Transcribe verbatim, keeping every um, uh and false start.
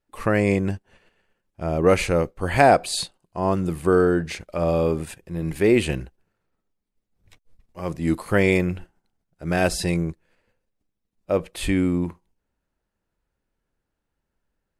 Ukraine, uh, Russia perhaps on the verge of an invasion of the Ukraine, amassing up to